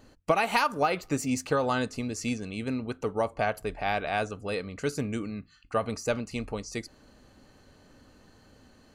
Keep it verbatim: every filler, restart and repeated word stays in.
But I have liked this East Carolina team this season, even with the rough patch they've had as of late. I mean, Tristan Newton dropping seventeen point six